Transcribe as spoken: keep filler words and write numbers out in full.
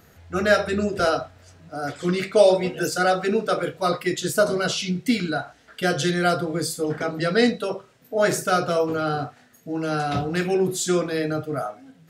non è avvenuta uh, con il Covid, sarà avvenuta per qualche, c'è stata una scintilla che ha generato questo cambiamento o è stata una, una, un'evoluzione naturale?